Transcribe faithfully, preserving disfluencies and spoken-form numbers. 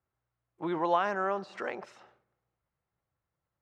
We rely on our own strength.